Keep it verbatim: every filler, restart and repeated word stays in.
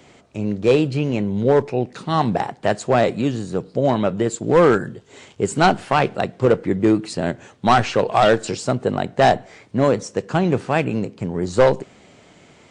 engaging in mortal combat. That's why it uses the form of this word. It's not fight like put up your dukes or martial arts or something like that. No, it's the kind of fighting that can result